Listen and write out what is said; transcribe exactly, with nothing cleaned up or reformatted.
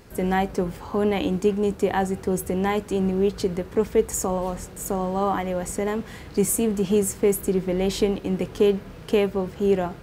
The night of honor and dignity, as it was the night in which the Prophet ﷺ received his first revelation in the cave of Hira.